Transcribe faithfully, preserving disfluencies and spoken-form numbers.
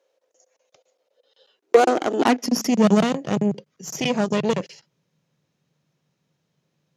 Well, I'd like to see the land and see how they live.